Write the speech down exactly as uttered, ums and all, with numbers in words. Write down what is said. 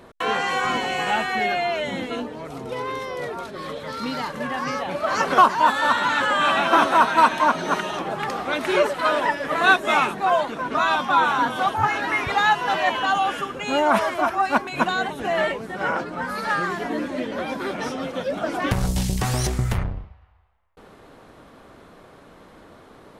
Mira, mira, mira. Francisco, papá, papá, somos inmigrantes de Estados Unidos, somos inmigrantes.